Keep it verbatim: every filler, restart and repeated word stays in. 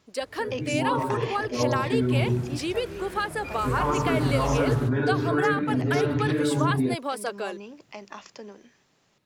जखन तेरह फुटबॉल खिलाड़ीकेँ जीवित गुफासँ बाहर निकालि लेल गेल तऽ हमरा अपन आँखि पर विश्वास नहि भऽ सकल।